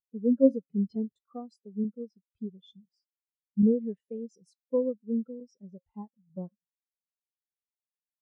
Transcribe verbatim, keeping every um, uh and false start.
The wrinkles of contempt crossed the wrinkles of peevishness, and made her face as full of wrinkles as a pat of butter.